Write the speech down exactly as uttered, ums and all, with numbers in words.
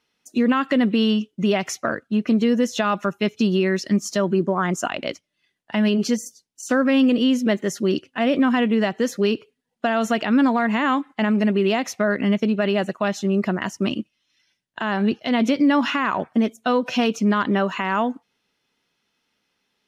You're not going to be the expert. You can do this job for fifty years and still be blindsided. I mean, just surveying an easement this week. I didn't know how to do that this week, but I was like, I'm going to learn how, and I'm going to be the expert. And if anybody has a question, you can come ask me. Um, and I didn't know how, and it's okay to not know how.